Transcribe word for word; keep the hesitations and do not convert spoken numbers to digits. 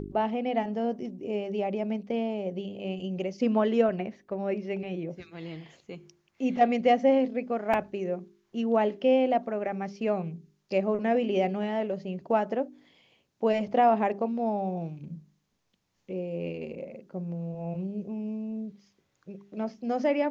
va generando di- eh, diariamente di- eh, ingresos, simoleones, como dicen ellos. Simoleones, sí. Y también te haces rico rápido, igual que la programación, que es una habilidad nueva de los Sims cuatro. Puedes trabajar como, eh, como un, un- no, no sería